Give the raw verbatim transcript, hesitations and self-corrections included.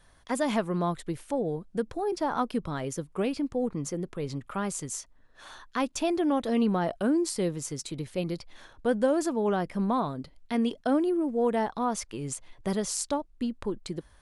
As I have remarked before, the pointer occupies of great importance in the present crisis. I tender not only my own services to defend it, but those of all I command, and the only reward I ask is that a stop be put to the